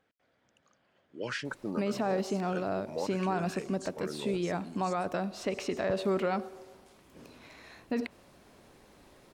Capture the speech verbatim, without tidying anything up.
Me ei saa ju siin olla siin maailmas, et mõtet, et süüa, magada, seksida ja surra.